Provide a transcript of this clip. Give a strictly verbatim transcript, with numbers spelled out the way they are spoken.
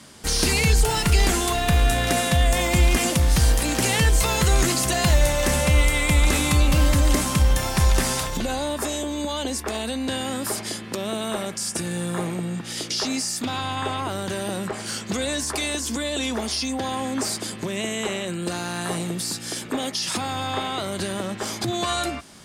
She wants when life's much harder. One